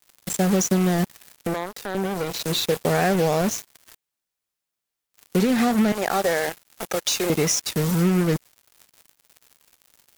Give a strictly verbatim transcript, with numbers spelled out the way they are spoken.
I was in a long-term relationship where I was. We didn't have many other opportunities to really